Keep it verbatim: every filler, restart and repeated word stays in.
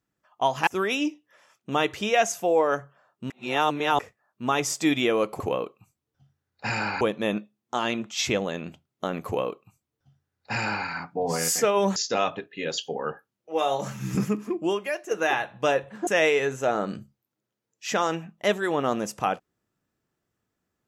I'll have three, my P S four, meow meow, my studio, a quote. Equipment, I'm chillin', unquote. Ah, boy. So stopped at P S four. Well, we'll get to that, but say is, um, Sean, everyone on this podcast